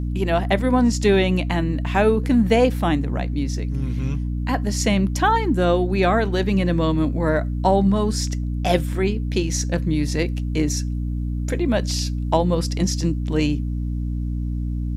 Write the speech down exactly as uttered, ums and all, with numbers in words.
you know, everyone's doing, and how can they find the right music? Mm-hmm. At the same time, though, we are living in a moment where almost every piece of music is pretty much almost instantly